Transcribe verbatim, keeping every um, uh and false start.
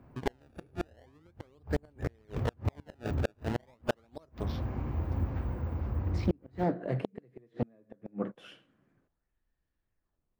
Sí, o sea, ¿a qué te refieres con el altar de muertos?